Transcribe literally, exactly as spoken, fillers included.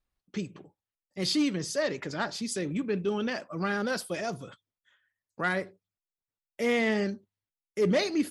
people. And she even said it, because I she said, you've been doing that around us forever. Right. And it made me